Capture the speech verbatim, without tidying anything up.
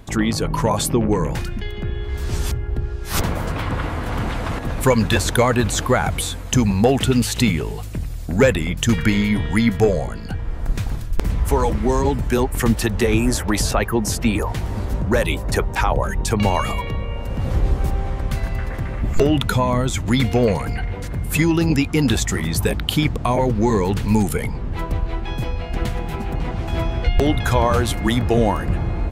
industries across the world. From discarded scraps to molten steel, ready to be reborn. For a world built from today's recycled steel, ready to power tomorrow. Old cars reborn, fueling the industries that keep our world moving. Old cars reborn,